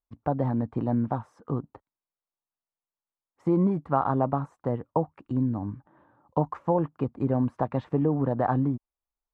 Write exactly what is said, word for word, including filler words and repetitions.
slipade henne till en vass udd. Zenit var alabaster och inom, och folket i de stackars förlorade ali